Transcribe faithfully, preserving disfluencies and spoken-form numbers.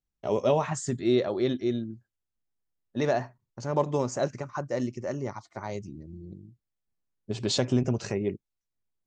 او هو حس بايه، او ايه ال- ايه ال- ليه بقى؟ عشان انا برضه سالت كام حد قال لي كده، قال لي على فكره عادي يعني، مش بالشكل اللي انت متخيله.